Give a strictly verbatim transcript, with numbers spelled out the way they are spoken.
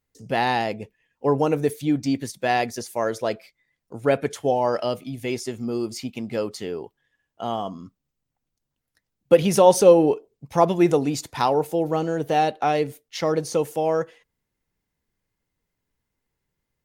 bag, or one of the few deepest bags as far as like repertoire of evasive moves he can go to. Um, but he's also probably the least powerful runner that I've charted so far.